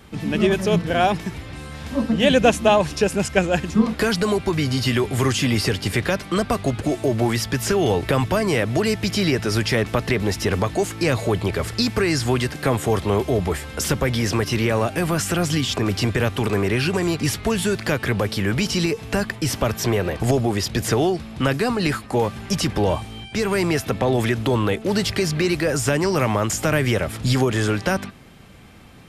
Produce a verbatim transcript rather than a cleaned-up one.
На девятьсот грамм. Еле достал, честно сказать. Каждому победителю вручили сертификат на покупку обуви «Специол». Компания более пяти лет изучает потребности рыбаков и охотников и производит комфортную обувь. Сапоги из материала «Эво» с различными температурными режимами используют как рыбаки-любители, так и спортсмены. В обуви «Специол» ногам легко и тепло. Первое место по ловле донной удочкой с берега занял Роман Староверов. Его результат –